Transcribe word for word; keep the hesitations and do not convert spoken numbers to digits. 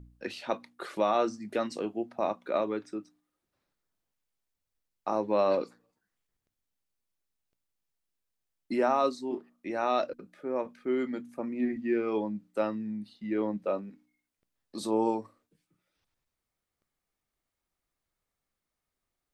Ich habe quasi ganz Europa abgearbeitet. Aber ja, so, ja, peu à peu mit Familie und dann hier und dann so.